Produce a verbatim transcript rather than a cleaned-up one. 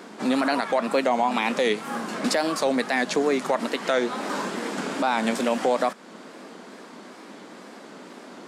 nhưng mà đang là con coi đò mong mán thì chẳng số người ta chui quạt một tích tư bà nhóm xin lỗi cô đó